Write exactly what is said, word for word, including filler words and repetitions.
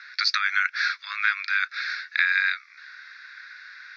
Steiner, och han nämnde eh,